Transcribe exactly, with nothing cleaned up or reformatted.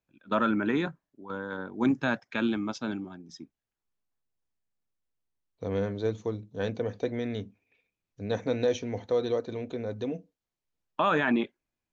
الإدارة المالية و... وأنت هتكلم مثلا المهندسين. تمام زي الفل. يعني انت محتاج مني ان احنا نناقش المحتوى دلوقتي اللي ممكن نقدمه. اه يعني